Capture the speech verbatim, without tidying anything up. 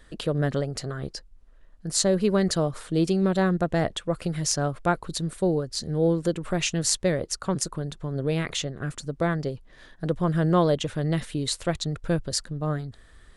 You're meddling tonight." And so he went off, leading Madame Babette rocking herself backwards and forwards in all the depression of spirits consequent upon the reaction after the brandy, and upon her knowledge of her nephew's threatened purpose combined.